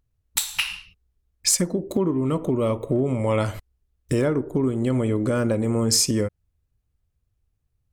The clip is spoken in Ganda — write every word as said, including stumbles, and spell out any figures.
Ssekukkulu lunaku lwa kuwummula era lukulu nnyo mu Uganda ne mu nsi yonna.